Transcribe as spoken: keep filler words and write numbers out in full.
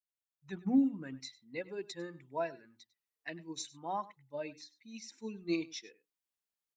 The movement never turned violent and was marked by its peaceful nature.